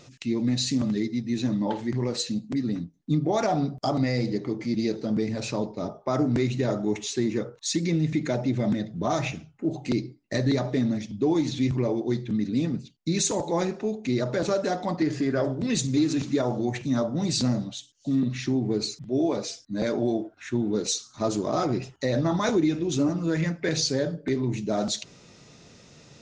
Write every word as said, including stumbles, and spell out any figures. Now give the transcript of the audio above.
que eu mencionei de dezenove vírgula cinco milímetros. Embora a média, que eu queria também ressaltar, para o mês de agosto seja significativamente baixa, porque é de apenas dois vírgula oito milímetros, isso ocorre porque, apesar de acontecer alguns meses de agosto em alguns anos com chuvas boas, né, ou chuvas razoáveis, é, na maioria dos anos a gente percebe pelos dados que